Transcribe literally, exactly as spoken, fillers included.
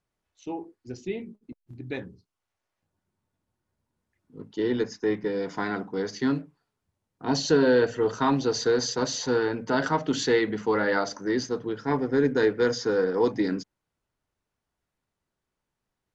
So the same, it depends. Okay, let's take a final question. As uh, Fro Hamza says, as, uh, and I have to say before I ask this, that we have a very diverse uh, audience.